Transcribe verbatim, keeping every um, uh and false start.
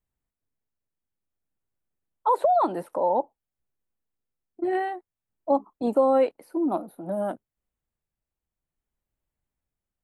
あ、そうなんですか？ね。あ、意外。そうなんですね。